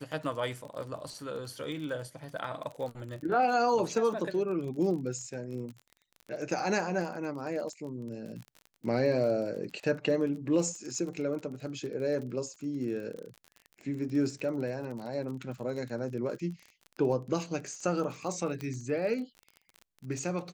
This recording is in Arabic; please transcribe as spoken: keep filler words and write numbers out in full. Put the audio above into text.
اسلحتنا ضعيفه. لا اصل اسرائيل اسلحتها اقوى مننا. لا لا هو مفيش حاجه بسبب اسمها كده. تطوير الهجوم بس يعني. انا انا انا معايا اصلا، معايا كتاب كامل بلس، سيبك لو انت ما بتحبش القرايه، بلس في في فيديوز كامله يعني انا معايا، انا ممكن افرجك عليها دلوقتي توضح لك الثغره حصلت ازاي بسبب